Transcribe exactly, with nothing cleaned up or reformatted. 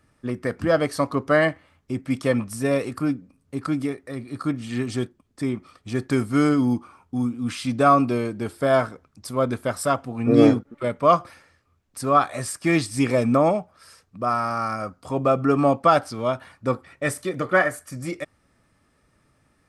Elle était plus avec son copain et puis qu'elle me disait, écoute, écoute, é- écoute, je, je, t'sais, je te veux ou, ou, ou je suis down de, de faire, tu vois, de faire ça pour une nuit ou Ouais. peu importe. Tu vois, est-ce que je dirais non? Bah, probablement pas, tu vois. Donc, est-ce que, donc là, est-ce que tu dis,